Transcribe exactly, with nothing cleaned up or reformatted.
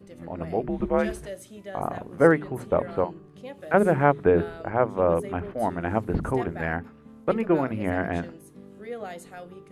on a mobile device. Uh, very cool stuff. So now that I have this, I have uh, my form and I have this code in there. Let me go in here and